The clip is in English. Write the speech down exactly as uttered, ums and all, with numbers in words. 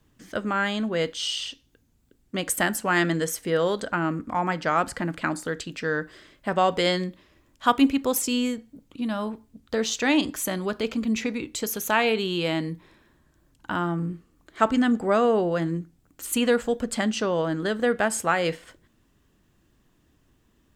of mine, which makes sense why I'm in this field. Um, all my jobs, kind of counselor, teacher, have all been helping people see, you know, their strengths and what they can contribute to society, and um, helping them grow and see their full potential and live their best life.